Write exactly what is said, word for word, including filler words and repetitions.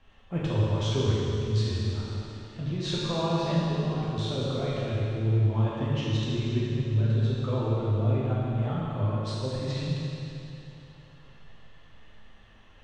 I told my story in cinema, and his surprise and delight were so great that he ordered my adventures to be written in letters of gold and laid up in the archives of his kingdom.